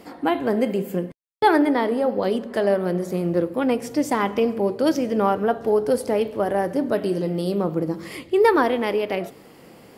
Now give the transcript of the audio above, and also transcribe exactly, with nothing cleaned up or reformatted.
But வந்து different. இதில் வந்து நிறைய ஒயிட் கலர் வந்து சேர்ந்துருக்கும். நெக்ஸ்ட்டு சாட்டின் போத்தோஸ். இது நார்மலாக போத்தோஸ் டைப் வராது, பட் இதில் நேம் அப்படி தான். இந்த மாதிரி நிறைய டைப்ஸ்